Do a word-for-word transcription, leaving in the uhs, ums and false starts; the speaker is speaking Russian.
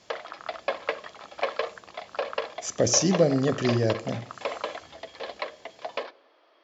спасибо мне приятно